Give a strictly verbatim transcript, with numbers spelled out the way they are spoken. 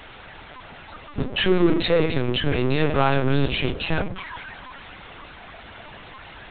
The two were taken to a nearby military camp.